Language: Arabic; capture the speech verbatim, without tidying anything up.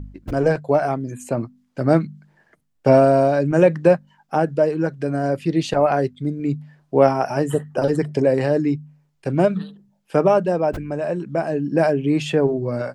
ملاك واقع من السماء. تمام. فالملاك ده قعد بقى يقول لك ده انا في ريشه وقعت مني وعايزك عايزك تلاقيها لي. تمام. فبعد بعد ما لقى بقى لقى الريشه و...